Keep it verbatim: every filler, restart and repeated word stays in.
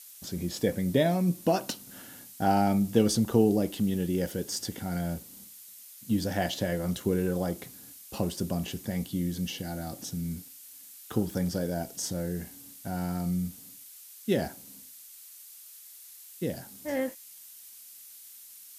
So he's stepping down, but um, there were some cool like community efforts to kind of use a hashtag on Twitter to like post a bunch of thank yous and shout outs and cool things like that. So um, yeah. Yeah. yeah.